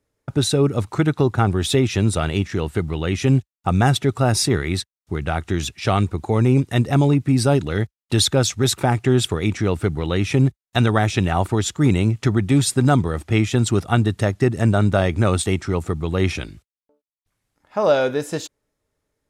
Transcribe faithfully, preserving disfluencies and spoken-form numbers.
episode of Critical Conversations on Atrial Fibrillation, a masterclass series where Doctors Sean Pokorny and Emily P. Zeitler discuss risk factors for atrial fibrillation and the rationale for screening to reduce the number of patients with undetected and undiagnosed atrial fibrillation. Hello, this is